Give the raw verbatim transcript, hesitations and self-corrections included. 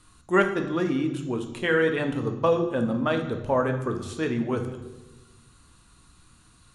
Griffith Leeds was carried into the boat, and the mate departed for the city with him.